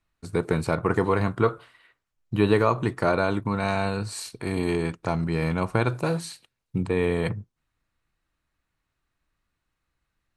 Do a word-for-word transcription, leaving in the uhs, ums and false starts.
de pensar, porque por ejemplo, yo he llegado a aplicar algunas eh, también ofertas de,